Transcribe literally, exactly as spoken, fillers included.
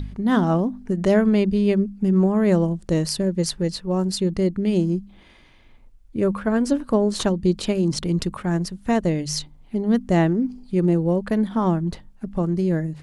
now that there may be a memorial of the service which once you did me, your crowns of gold shall be changed into crowns of feathers, and with them you may walk unharmed upon the earth.